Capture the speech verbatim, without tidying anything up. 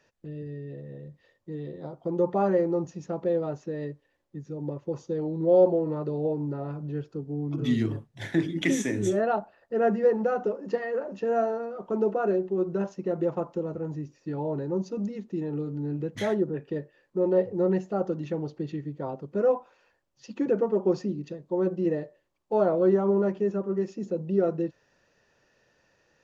Eh, eh, a quanto pare non si sapeva se insomma fosse un uomo o una donna a un certo punto. Oddio, in che Sì, sì, senso? era, era diventato, cioè, era- c'era, a quanto pare può darsi che abbia fatto la transizione, non so dirti nello- nel, dettaglio perché non è, non è stato, diciamo, specificato, però si chiude proprio così, cioè, come a dire, ora vogliamo una chiesa progressista, Dio ha detto